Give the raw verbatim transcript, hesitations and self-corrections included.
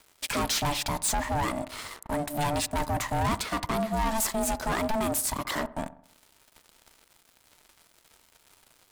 wird schlechter zu hören. Und wer nicht mehr gut hört, hat ein höheres Risiko, an Demenz zu erkranken.